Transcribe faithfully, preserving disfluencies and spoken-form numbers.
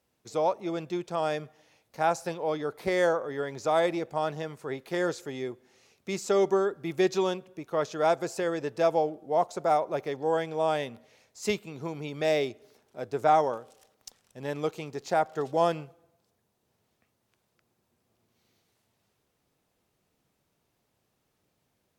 exalt you in due time, casting all your care or your anxiety upon him, for he cares for you. Be sober, be vigilant, because your adversary, the devil, walks about like a roaring lion, seeking whom he may uh, devour. And then looking to chapter one,